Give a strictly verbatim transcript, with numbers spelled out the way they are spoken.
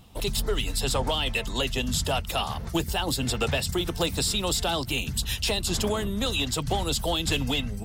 Experience has arrived at Legends dot com with thousands of the best free-to-play casino-style games, chances to earn millions of bonus coins and win